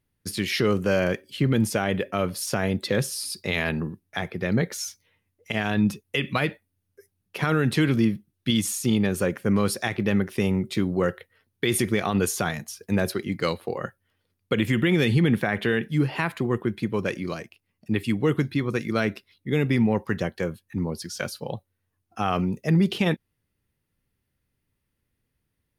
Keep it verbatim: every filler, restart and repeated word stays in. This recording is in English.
is to show the human side of scientists and academics. And it might counterintuitively be seen as like the most academic thing to work basically on the science, and that's what you go for. But if you bring in the human factor, you have to work with people that you like. And if you work with people that you like, you're going to be more productive and more successful. Um, and we can't